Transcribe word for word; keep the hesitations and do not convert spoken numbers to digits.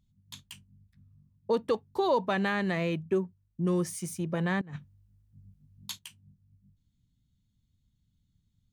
Otoko banana edo n'osisi banana.